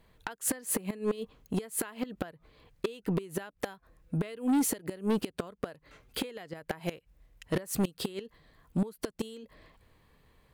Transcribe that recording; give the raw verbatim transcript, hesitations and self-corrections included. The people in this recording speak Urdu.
اکثر صحن میں یا ساحل پر ایک بے ضابطہ بیرونی سرگرمی کے طور پر کھیلا جاتا ہے۔ رسمی کھیل مستطیل